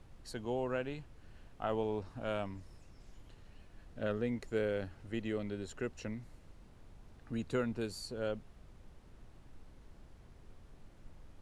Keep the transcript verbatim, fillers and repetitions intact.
ago already. I will um, uh, link the video in the description. We turned this uh,